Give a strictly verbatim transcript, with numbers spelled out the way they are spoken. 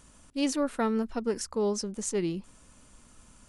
These were from the public schools of the city.